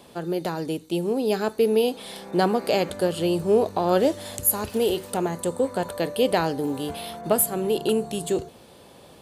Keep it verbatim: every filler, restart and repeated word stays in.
और मैं डाल देती हूँ। यहाँ पे मैं नमक ऐड कर रही हूँ और साथ में एक टमाटो को कट करके डाल दूँगी। बस हमने इन चीज़ों